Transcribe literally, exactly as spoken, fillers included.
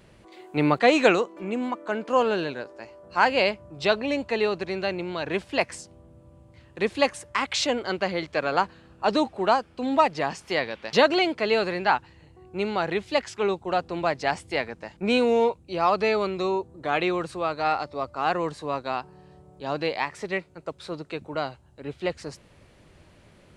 ನಿಮ್ಮ ಕೈಗಳು ನಿಮ್ಮ ಕಂಟ್ರೋಲಲ್ಲಿರುತ್ತೆ. ಹಾಗೆ ಜಗ್ಲಿಂಗ್ ಕಲಿಯೋದ್ರಿಂದ ನಿಮ್ಮ ರಿಫ್ಲೆಕ್ಸ್ ರಿಫ್ಲೆಕ್ಸ್ ಆ್ಯಕ್ಷನ್ ಅಂತ ಹೇಳ್ತಾರಲ್ಲ, ಅದು ಕೂಡ ತುಂಬ ಜಾಸ್ತಿ ಆಗುತ್ತೆ. ಜಗ್ಲಿಂಗ್ ಕಲಿಯೋದ್ರಿಂದ ನಿಮ್ಮ ರಿಫ್ಲೆಕ್ಸ್ಗಳು ಕೂಡ ತುಂಬ ಜಾಸ್ತಿ ಆಗುತ್ತೆ. ನೀವು ಯಾವುದೇ ಒಂದು ಗಾಡಿ ಓಡಿಸುವಾಗ ಅಥವಾ ಕಾರ್ ಓಡಿಸುವಾಗ ಯಾವುದೇ ಆಕ್ಸಿಡೆಂಟ್ನ ತಪ್ಪಿಸೋದಕ್ಕೆ ಕೂಡ ರಿಫ್ಲೆಕ್ಸಸ್